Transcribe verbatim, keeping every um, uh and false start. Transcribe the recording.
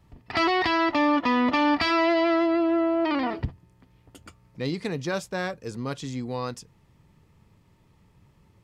Now you can adjust that as much as you want.